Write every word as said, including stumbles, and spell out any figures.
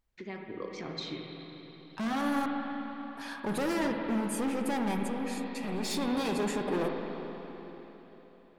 是在鼓楼校区。啊，我觉得，嗯，其实，在南京市城市内，就是鼓楼